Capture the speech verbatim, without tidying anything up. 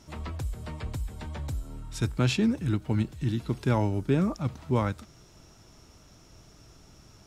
Cette machine est le premier hélicoptère européen à pouvoir être